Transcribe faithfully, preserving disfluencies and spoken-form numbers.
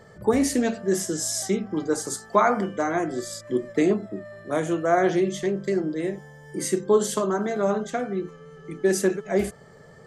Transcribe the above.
Conhecimento desses ciclos, dessas qualidades do tempo, vai ajudar a gente a entender e se posicionar melhor ante a vida e perceber a